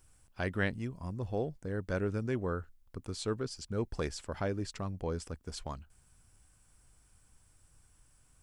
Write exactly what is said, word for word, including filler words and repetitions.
I grant you, on the whole, they are better than they were, but the service is no place for highly strung boys like this one.